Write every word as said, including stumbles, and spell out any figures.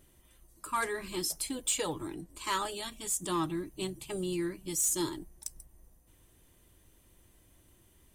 Carter has two children, Talia, his daughter, and Tamir, his son.